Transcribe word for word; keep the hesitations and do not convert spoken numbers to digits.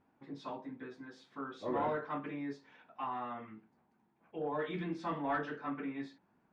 consulting business for smaller okay. companies, um, or even some larger companies.